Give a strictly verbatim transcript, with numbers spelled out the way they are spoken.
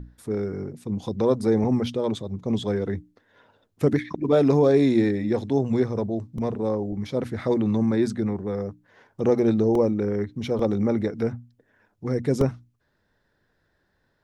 في في المخدرات زي ما هم اشتغلوا ساعة ما كانوا صغيرين. فبيحاولوا بقى اللي هو ايه ياخدوهم ويهربوا مرة، ومش عارف يحاولوا ان هم يسجنوا الر- الراجل اللي هو اللي مشغل الملجأ ده، وهكذا.